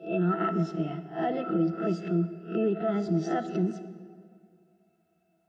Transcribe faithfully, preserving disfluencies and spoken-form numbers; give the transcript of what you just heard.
In our atmosphere, a liquid, crystal, gooey plasma substance